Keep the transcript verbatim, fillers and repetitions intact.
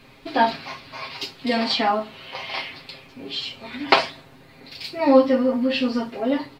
Так, для начала. Еще раз. Ну вот и вышел за поле.